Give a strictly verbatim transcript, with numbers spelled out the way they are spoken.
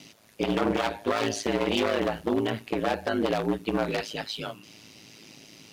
El nombre actual se deriva de las dunas que datan de la última glaciación.